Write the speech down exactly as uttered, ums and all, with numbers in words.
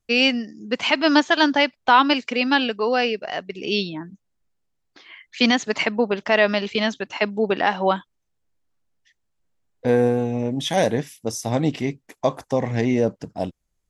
ايه بتحب مثلا؟ طيب طعم الكريمة اللي جوه يبقى بالايه يعني؟ في ناس بتحبه بالكراميل، في ناس بتحبه بالقهوة. أه مش عارف، بس هاني كيك اكتر هي بتبقى